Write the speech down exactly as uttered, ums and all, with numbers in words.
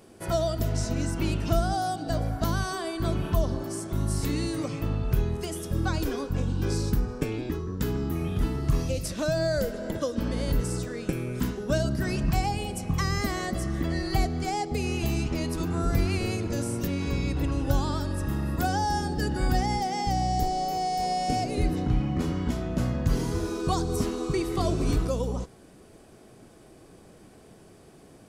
She's become the final force to this final age. It's heard the ministry will create and let there be. It will bring the sleeping ones from the grave. But before we go,